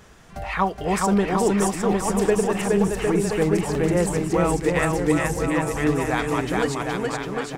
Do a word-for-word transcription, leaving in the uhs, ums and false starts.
How awesome it awesome it awesome it's better than having three screens. Yes, well, the answer is not really that much.